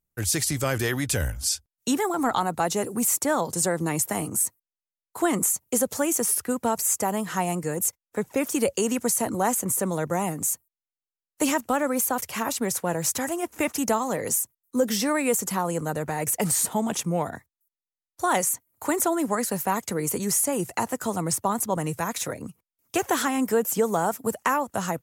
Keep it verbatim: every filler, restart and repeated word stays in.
sixty-five day returns. Even when we're on a budget, we still deserve nice things. Quince is a place to scoop up stunning high-end goods for fifty to eighty percent less than similar brands. They have buttery soft cashmere sweaters starting at fifty dollars, luxurious Italian leather bags, and so much more. Plus, Quince only works with factories that use safe, ethical, and responsible manufacturing. Get the high-end goods you'll love without the high